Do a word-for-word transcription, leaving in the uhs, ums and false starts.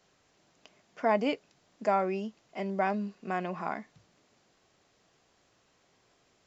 Pradip Gauri and Ram Manohar